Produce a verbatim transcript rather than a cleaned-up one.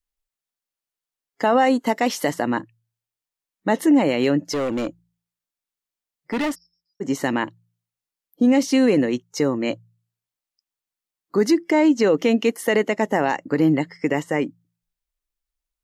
河合隆久様、松ヶ谷四丁目。倉筋様、東上野一丁目。ごじゅっかい以上献血された方はご連絡ください。